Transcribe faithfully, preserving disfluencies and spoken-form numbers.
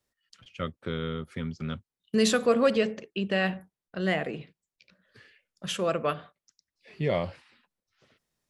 csak uh, filmzene. És akkor hogy jött ide a Larry a sorba? Ja,